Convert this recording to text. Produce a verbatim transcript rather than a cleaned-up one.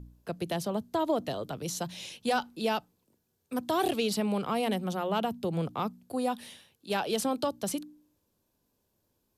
vaikka pitäisi olla tavoiteltavissa. Ja, ja mä tarviin sen mun ajan, että mä saan ladattua mun akkuja. Ja, ja se on totta. Sitten